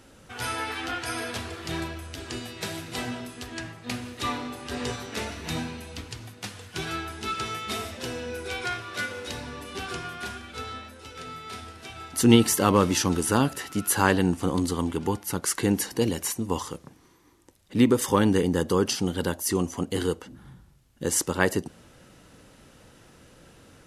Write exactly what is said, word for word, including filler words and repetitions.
Zunächst aber, wie schon gesagt, die Zeilen von unserem Geburtstagskind der letzten Woche. Liebe Freunde in der deutschen Redaktion von I R I B, es bereitet